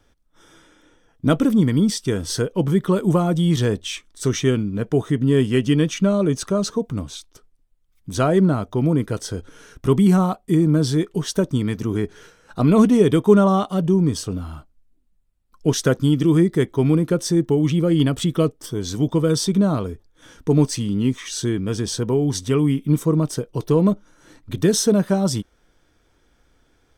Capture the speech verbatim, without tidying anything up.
Na prvním místě se obvykle uvádí řeč, což je nepochybně jedinečná lidská schopnost. Vzájemná komunikace probíhá i mezi ostatními druhy a mnohdy je dokonalá a důmyslná. Ostatní druhy ke komunikaci používají například zvukové signály, pomocí nichž si mezi sebou sdělují informace o tom, kde se nachází